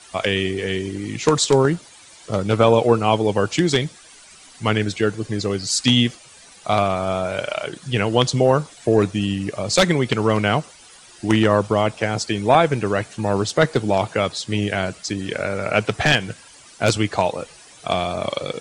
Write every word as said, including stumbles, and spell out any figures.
a, a short story, a novella or novel of our choosing. My name is Jared. With me as always is Steve. Uh, you know, once more for the uh, second week in a row now, we are broadcasting live and direct from our respective lockups. Me at the uh, at the pen, as we call it. Uh,